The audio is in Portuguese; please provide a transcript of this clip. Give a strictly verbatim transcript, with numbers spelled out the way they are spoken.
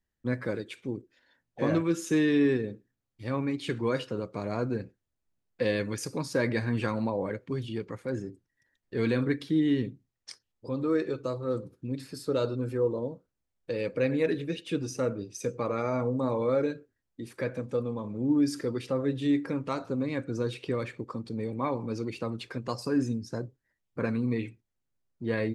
né, cara? Tipo, quando É, você realmente gosta da parada, é, você consegue arranjar uma hora por dia para fazer. Eu lembro que quando eu tava muito fissurado no violão, é, para mim era divertido, sabe? Separar uma hora e ficar tentando uma música. Eu gostava de cantar também, apesar de que eu acho que eu canto meio mal, mas eu gostava de cantar sozinho, sabe? Para mim mesmo. E aí